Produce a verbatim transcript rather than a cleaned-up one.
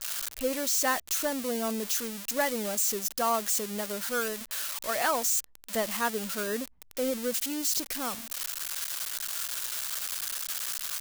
Peter sat trembling on the tree, dreading lest his dogs had never heard, or else that, having heard, they had refused to come.